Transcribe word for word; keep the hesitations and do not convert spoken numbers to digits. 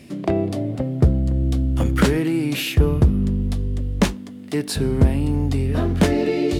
I'm pretty sure it's a reindeer. I'm pretty